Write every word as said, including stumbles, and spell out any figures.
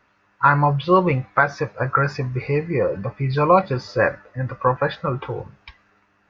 "I'm observing passive-aggressive behavior," the physiologist said, in the professional tone.